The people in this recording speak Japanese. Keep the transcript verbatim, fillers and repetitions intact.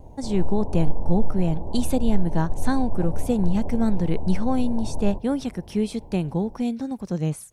ななじゅうごてんごおくえん、イーサリアムがさんおくろくせんにひゃくまんドル、日本円にしてよんひゃくきゅうじゅってんごおくえんとのことです。